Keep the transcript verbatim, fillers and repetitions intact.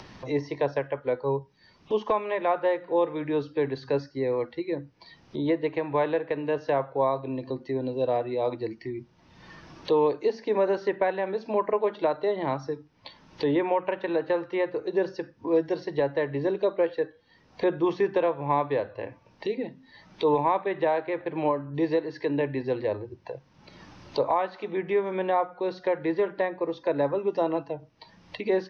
AC का setup लगा हो, तो उसको हमने लादायक और वीडियोस पे डिस्कस किया हुआ। ठीक है, ये देखें बॉयलर के अंदर से आपको आग निकलती हुई नज़र आ रही है, आग जलती हुई। तो इसकी मदद से पहले हम इस मोटर को चलाते हैं यहाँ से, तो ये मोटर चल चलती है तो इधर से इधर से जाता है डीजल का प्रेशर, फिर दूसरी तरफ वहाँ पे आता है। ठीक है, तो वहाँ पे जाके फिर डीजल इसके अंदर डीजल डाल देता है। तो आज की वीडियो में मैंने आपको इसका डीजल टैंक और उसका लेवल बताना था। ठीक है,